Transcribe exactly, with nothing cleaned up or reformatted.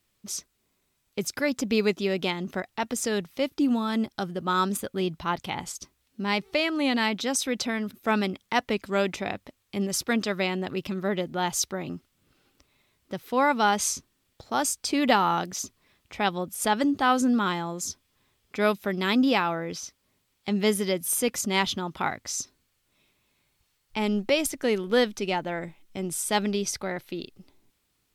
It's great to be with you again for episode fifty-one of the Moms That Lead podcast. My family and I just returned from an epic road trip in the Sprinter van that we converted last spring. The four of us, plus two dogs, traveled seven thousand miles, drove for ninety hours, and visited six national parks. And basically lived together in seventy square feet.